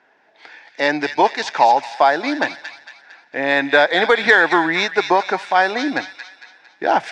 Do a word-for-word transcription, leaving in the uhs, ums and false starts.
And the book is called Philemon. And uh, anybody here ever read the book of Philemon? Yeah.